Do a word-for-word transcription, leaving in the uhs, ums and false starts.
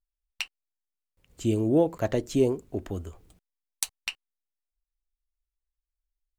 Chieng' wuok kata chieng' opodho.